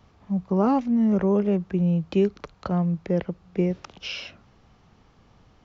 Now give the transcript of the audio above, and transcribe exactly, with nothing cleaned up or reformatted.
в главной роли бенедикт камбербэтч